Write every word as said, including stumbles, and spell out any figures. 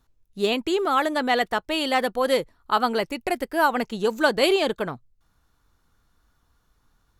என் team ஆளுங்க மேல தப்பே இல்லாத போது அவங்கள திட்டுறதுக்கு அவனுக்கு எவ்ளோ தைரியம் இருக்கணும்?